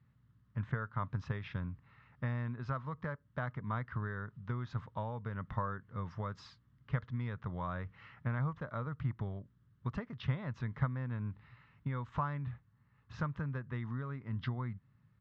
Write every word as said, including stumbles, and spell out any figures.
and fair compensation. And as I've looked at back at my career, those have all been a part of what's kept me at the Y. And I hope that other people will take a chance and come in and, you know, find something that they really enjoy